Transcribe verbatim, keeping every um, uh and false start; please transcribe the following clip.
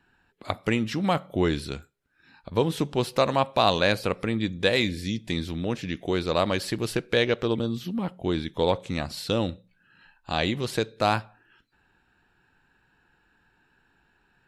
aprendi uma coisa. Vamos supostar uma palestra, aprende dez itens, um monte de coisa lá, mas se você pega pelo menos uma coisa e coloca em ação, aí você está